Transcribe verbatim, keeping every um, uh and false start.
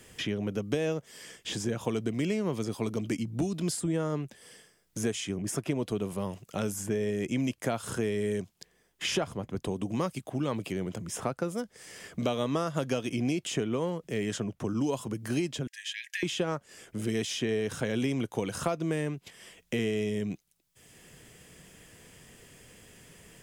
שיר מדבר, שזה יכול להיות במילים, אבל זה יכול להיות גם בעיבוד מסוים. זה שיר, משחקים אותו דבר. אז אם ניקח שחמט בתור דוגמה, כי כולם מכירים את המשחק הזה, ברמה הגרעינית שלו, יש לנו פה לוח בגריד של תשע על תשע, ויש חיילים לכל אחד מהם.